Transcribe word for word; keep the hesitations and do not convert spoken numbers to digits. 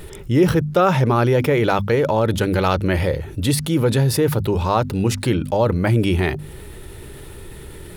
یہ خطہ ہمالیہ کے علاقے اور جنگلات میں ہے جس کی وجہ سے فتوحات مشکل اور مہنگی ہیں۔